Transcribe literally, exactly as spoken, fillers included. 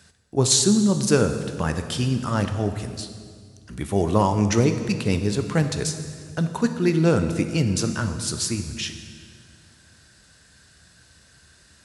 was soon observed by the keen-eyed Hawkins, and before long Drake became his apprentice and quickly learned the ins and outs of seamanship.